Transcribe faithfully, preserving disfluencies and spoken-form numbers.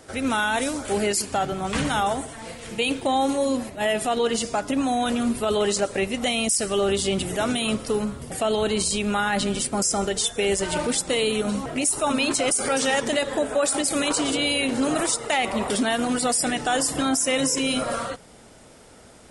Primário, o resultado nominal, bem como é, valores de patrimônio, valores da previdência, valores de endividamento, valores de margem de expansão da despesa de custeio. Principalmente, esse projeto ele é composto principalmente de números técnicos, né, números orçamentários, financeiros e